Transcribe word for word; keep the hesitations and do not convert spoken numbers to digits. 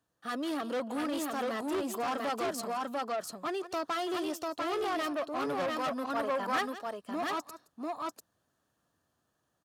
हामी हाम्रो गुणस्तरमाथि गर्व गर्छौं गर्व गर्छौं अनि तपाईले यस्तो नराम्रो अनुभव गर्नु परेकामा म म